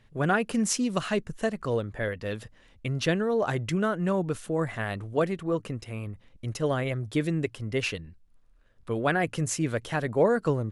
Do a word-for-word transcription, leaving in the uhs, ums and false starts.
When I conceive a hypothetical imperative, in general I do not know beforehand what it will contain until I am given the condition. But when I conceive a categorical imperative,